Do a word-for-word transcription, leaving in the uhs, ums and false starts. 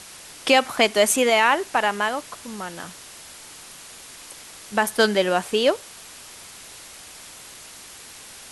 ¿Qué objeto es ideal para magos con maná? Bastón del vacío,